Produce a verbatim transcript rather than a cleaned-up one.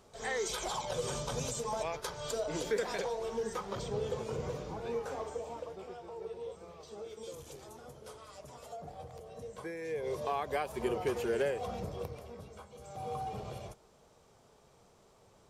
Hey. Damn. Oh, I got to get a picture of that.